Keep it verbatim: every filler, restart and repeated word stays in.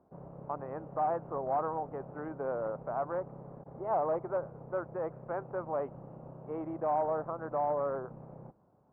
on the inside so the water won't get through the fabric. Yeah, like the, the, the expensive like eighty dollar, one hundred dollar